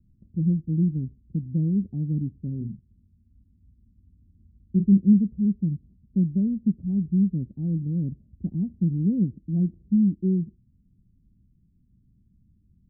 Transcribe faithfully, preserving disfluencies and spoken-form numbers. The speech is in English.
to his believers, to those already saved. It's an invitation for those who call Jesus our Lord to actually live like he is